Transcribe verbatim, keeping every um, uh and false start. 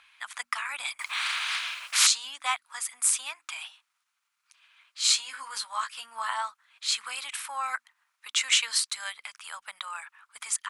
of the garden, she that was enceinte, she who was walking while she waited for... Petruchio stood at the open door with his